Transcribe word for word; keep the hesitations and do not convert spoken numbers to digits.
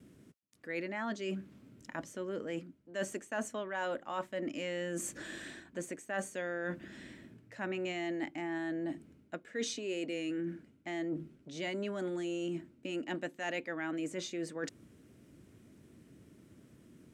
Great analogy. Absolutely. The successful route often is the successor coming in and appreciating and genuinely being empathetic around these issues we're